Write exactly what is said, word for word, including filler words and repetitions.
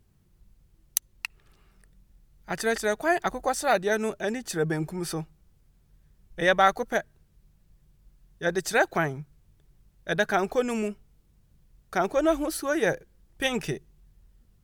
Akyerɛkyerɛ kwan akokɔsradeɛ no ani kyerɛ benkum so. Ɛyɛ baako pɛ. Yɛde kyerɛ kwan. Ɛda kanko no mu. Kanko no ahosuo yɛ pinki.